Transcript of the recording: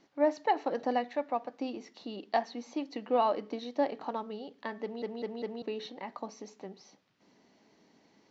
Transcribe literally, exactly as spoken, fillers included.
Respect for intellectual property is key as we seek to grow our digital economy and the innovation ecosystems.